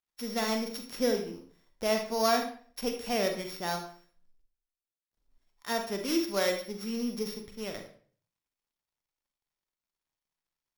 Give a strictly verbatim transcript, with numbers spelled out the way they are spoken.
designed to kill you. Therefore, take care of yourself." After these words, the genie disappeared.